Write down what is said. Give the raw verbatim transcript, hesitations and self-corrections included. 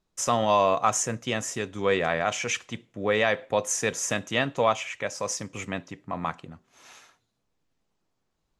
São ao- à sentiência do A I. Achas que tipo o A I pode ser sentiente ou achas que é só simplesmente tipo uma máquina?